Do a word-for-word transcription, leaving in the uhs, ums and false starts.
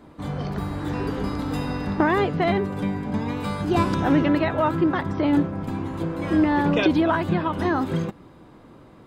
Alright, Finn? Yeah. Are we going to get walking back soon? No. Did you like your hot milk?